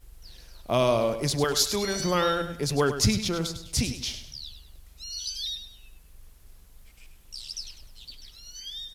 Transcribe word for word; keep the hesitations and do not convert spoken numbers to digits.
Uh, it's where students learn. It's where teachers teach.